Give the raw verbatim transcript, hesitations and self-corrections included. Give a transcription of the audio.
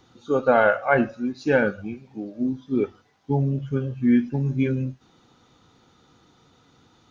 设在爱知县名古屋市中村区东京。